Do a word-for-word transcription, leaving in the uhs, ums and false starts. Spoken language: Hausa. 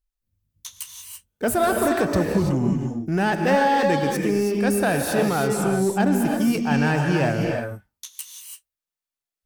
Ƙasar Afirka ta Kudu na ɗaya daga cikin ƙasashe masu arziki a nahiyar.